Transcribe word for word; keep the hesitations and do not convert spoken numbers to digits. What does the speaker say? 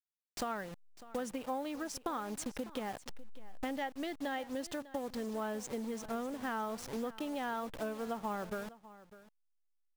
"Sorry," was the only response he could get. And at midnight Mister Fulton was in his own house looking out over the harbor.